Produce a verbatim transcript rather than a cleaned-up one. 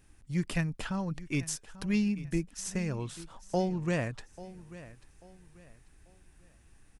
You can count its three big sails, all red.